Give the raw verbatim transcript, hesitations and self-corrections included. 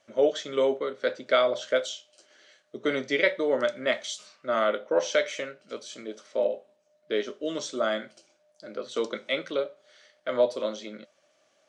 omhoog zien lopen, de verticale schets. We kunnen direct door met next naar de cross section. Dat is in dit geval deze onderste lijn. En dat is ook een enkele. En wat we dan zien